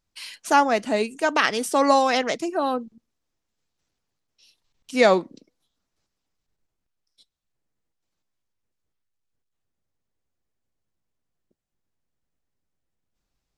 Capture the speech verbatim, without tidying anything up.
Xong rồi thấy các bạn ấy solo em lại thích hơn. Kiểu